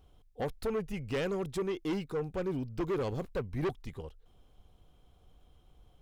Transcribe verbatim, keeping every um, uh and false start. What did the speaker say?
অর্থনৈতিক জ্ঞান অর্জনে এই কোম্পানির উদ্যোগের অভাবটা বিরক্তিকর।